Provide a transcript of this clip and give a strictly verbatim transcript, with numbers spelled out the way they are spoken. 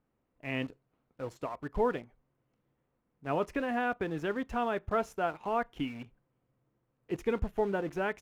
and it'll stop recording. Now what's going to happen is every time I press that hotkey, it's going to perform that exact